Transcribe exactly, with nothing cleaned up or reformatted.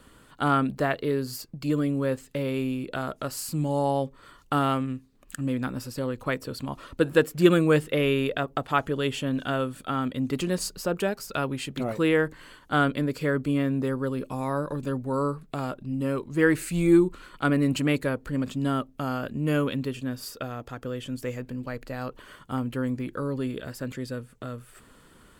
um, that is dealing with a uh, a small, um, or maybe not necessarily quite so small, but that's dealing with a a, a population of um, indigenous subjects. Uh, we should be right. clear. Um, in the Caribbean, there really are, or there were, uh, no very few, um, and in Jamaica, pretty much no uh, no indigenous uh, populations. They had been wiped out um, during the early uh, centuries of of